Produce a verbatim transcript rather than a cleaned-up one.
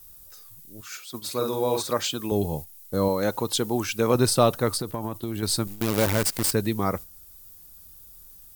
už jsem sledoval strašně dlouho. Jo, jako třeba už v devadesátkách se pamatuju, že jsem měl V H S ky s Eddie Murphy.